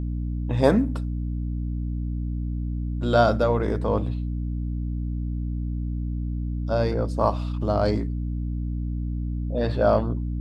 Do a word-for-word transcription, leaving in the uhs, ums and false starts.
هند. لا، دوري إيطالي. أيوة صح، لعيب. ماشي يا عم.